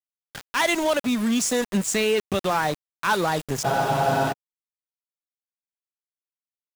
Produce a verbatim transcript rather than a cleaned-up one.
I didn't want to be recent and say it, but like, I like this album.